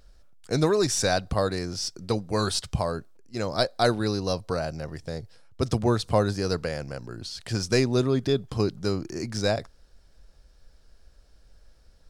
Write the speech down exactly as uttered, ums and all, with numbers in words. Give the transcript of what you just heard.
And the really sad part is the worst part. You know, I, I really love Brad and everything, but the worst part is the other band members, because they literally did put the exact